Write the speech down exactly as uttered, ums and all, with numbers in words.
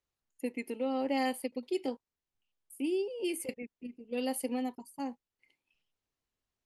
Se tituló ahora hace poquito. Sí, se ti- tituló la semana pasada.